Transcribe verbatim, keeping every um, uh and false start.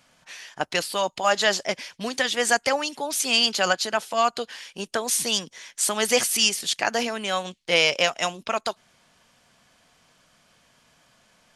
A pessoa pode, é, muitas vezes até o inconsciente, ela tira foto. Então, sim, são exercícios. Cada reunião é, é, é um protocolo